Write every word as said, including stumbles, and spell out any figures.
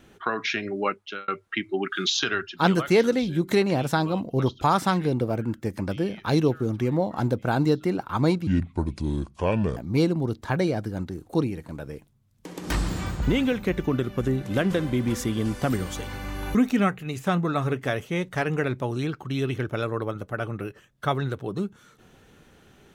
அந்த தேர்தலை யுக்ரைனிய அரசாங்கம் ஒரு பாசாங்கு என்று வர்ணித்திருக்கின்றது. ஐரோப்பிய ஒன்றியமோ அந்த பிராந்தியத்தில் அமைதி ஏற்படுத்துவதற்கான மேலும் ஒரு தடை அது என்று கூறியிருக்கின்றது. நீங்கள் கேட்டுக்கொண்டிருப்பது லண்டன் பிபிசியின் தமிழோசை. துருக்கி நாட்டின் இஸ்தான்புல் நகருக்கு அருகே கருங்கடல் பகுதியில் குடியேறிகள் பலரோடு வந்த படகொன்று கவிழ்ந்த போது